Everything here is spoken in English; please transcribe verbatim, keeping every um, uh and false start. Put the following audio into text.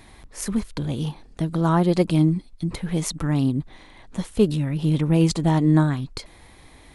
Swiftly there glided again into his brain the figure he had raised that night.